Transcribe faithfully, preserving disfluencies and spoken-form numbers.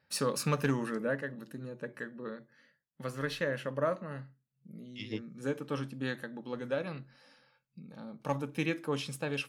Все, смотрю уже, да, как бы ты меня так как бы возвращаешь обратно, и mm-hmm. за это тоже тебе как бы благодарен. Правда, ты редко очень ставишь